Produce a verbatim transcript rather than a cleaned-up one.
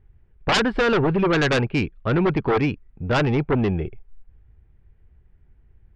పాఠశాల వదిలి వెళ్లడానికి అనుమతి కోరి దానిని పొందింది.